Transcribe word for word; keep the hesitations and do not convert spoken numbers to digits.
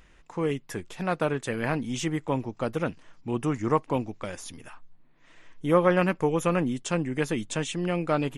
쿠웨이트, 캐나다를 제외한 이십 위권 국가들은 모두 유럽권 국가였습니다. 이와 관련해 보고서는 이천육에서 이천십 년간의